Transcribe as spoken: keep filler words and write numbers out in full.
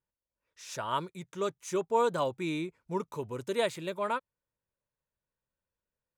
श्याम इतलो चपळ धांवपी म्हूण खबर तरी आशिल्लें कोणाक?